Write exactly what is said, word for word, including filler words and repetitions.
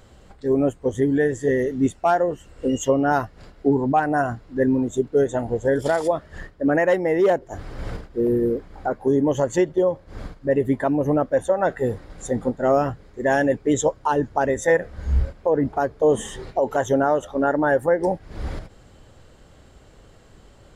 de unos posibles eh, disparos en zona urbana del municipio de San José del Fragua. De manera inmediata eh, acudimos al sitio, verificamos una persona que se encontraba tirada en el piso, al parecer por impactos ocasionados con arma de fuego.